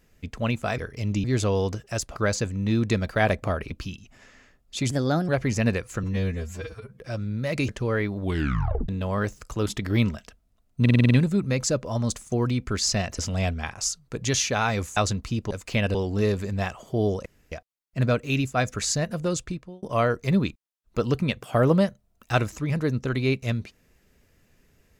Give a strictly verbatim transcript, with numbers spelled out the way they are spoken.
twenty-five years old, as Progressive New Democratic Party, P. She's the lone representative from Nunavut, a migratory north close to Greenland. Nunavut makes up almost forty percent of landmass, but just shy of one thousand people of Canada live in that whole area. And about eighty-five percent of those people are Inuit. But looking at Parliament, out of three hundred thirty-eight M Ps,